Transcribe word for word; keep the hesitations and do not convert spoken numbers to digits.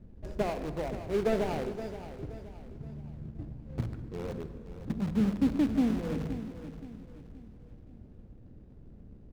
Start with one. Who does eyes?